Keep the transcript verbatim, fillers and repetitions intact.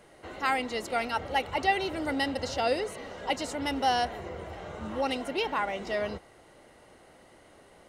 Power Rangers growing up, like I don't even remember the shows, I just remember wanting to be a Power Ranger. And